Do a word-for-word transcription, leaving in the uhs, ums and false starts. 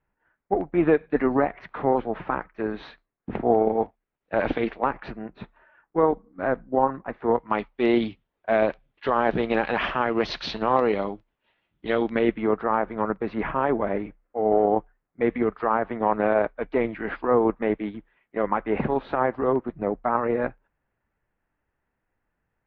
What would be the, the direct causal factors for uh, a fatal accident? Well, uh, one I thought might be uh, driving in a, in a high-risk scenario. You know, maybe you're driving on a busy highway, or maybe you're driving on a, a dangerous road. Maybe, you know, it might be a hillside road with no barrier.